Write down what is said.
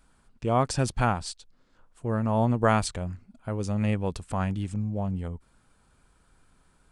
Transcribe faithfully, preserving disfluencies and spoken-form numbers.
The ox has passed, for in all Nebraska I was unable to find even one yoke.